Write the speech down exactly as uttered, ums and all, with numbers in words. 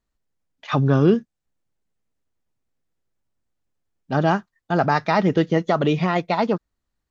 Hồng ngự. Đó đó, nó là ba cái thì tôi sẽ cho bà đi hai cái cho